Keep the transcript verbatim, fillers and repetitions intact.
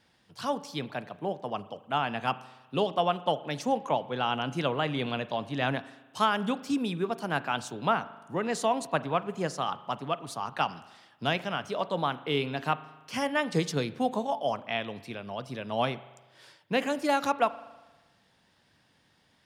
เท่าเทียมกันกับโลกตะวันตกได้นะครับโลกตะวันตกในช่วงกรอบเวลานั้นที่เราไล่เรียงมาในตอนที่แล้วเนี่ยผ่านยุคที่มีวิวัฒนาการสูงมากเรเนซองส์ปฏิวัติวิทยาศาสตร์ปฏิวัติอุตสาหกรรมในขณะที่ออตโตมันเองนะครับแค่นั่งเฉยๆพวกเขาก็อ่อนแอลงทีละน้อยทีละน้อยในครั้งที่แล้วครับเรา